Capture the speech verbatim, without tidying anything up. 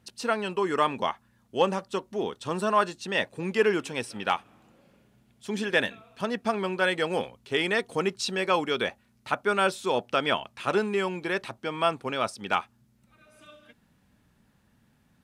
십칠 학년도 요람과 원학적부 전산화 지침의 공개를 요청했습니다. 숭실대는 편입학 명단의 경우 개인의 권익 침해가 우려돼 답변할 수 없다며 다른 내용들의 답변만 보내왔습니다.